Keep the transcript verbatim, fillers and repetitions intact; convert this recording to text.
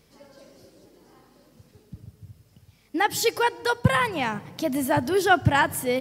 Na przykład do prania. Kiedy za dużo pracy